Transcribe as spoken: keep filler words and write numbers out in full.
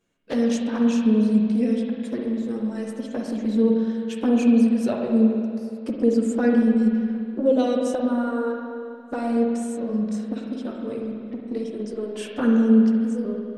Äh, spanische Musik, die höre ich aktuell irgendwie so am meisten. Ich weiß nicht wieso. Spanische Musik ist auch irgendwie, gibt mir so voll die Urlaubs-, Sommer-Vibes und macht mich auch immer irgendwie glücklich und so entspannend. Also